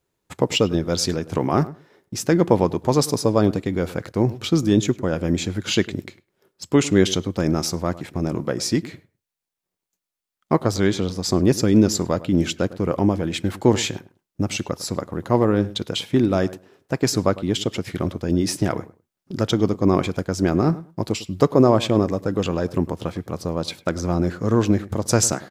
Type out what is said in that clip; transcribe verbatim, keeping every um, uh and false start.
w poprzedniej wersji Lightrooma i z tego powodu po zastosowaniu takiego efektu przy zdjęciu pojawia mi się wykrzyknik. Spójrzmy jeszcze tutaj na suwaki w panelu Basic. Okazuje się, że to są nieco inne suwaki niż te, które omawialiśmy w kursie. Na przykład suwak Recovery czy też Fill Light. Takie suwaki jeszcze przed chwilą tutaj nie istniały. Dlaczego dokonała się taka zmiana? Otóż dokonała się ona dlatego, że Lightroom potrafi pracować w tak zwanych różnych procesach.